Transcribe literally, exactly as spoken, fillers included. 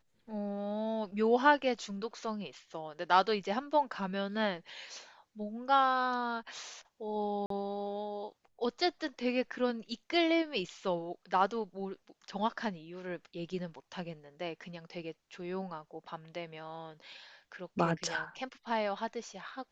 어, 묘하게 중독성이 있어. 근데 나도 이제 한번 가면은 뭔가, 어, 어쨌든 되게 그런 이끌림이 있어. 나도 뭐, 정확한 이유를 얘기는 못 하겠는데, 그냥 되게 조용하고 밤 되면 그렇게 그냥 맞아. 캠프파이어 하듯이 하고,